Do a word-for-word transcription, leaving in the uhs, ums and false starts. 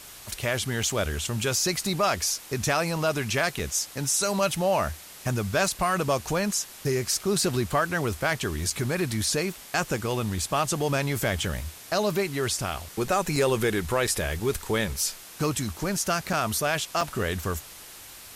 Cashmere sweaters from just sixty bucks, Italian leather jackets, and so much more. And the best part about Quince, they exclusively partner with factories committed to safe, ethical, and responsible manufacturing. Elevate your style without the elevated price tag with Quince. Go to quince.com slash upgrade for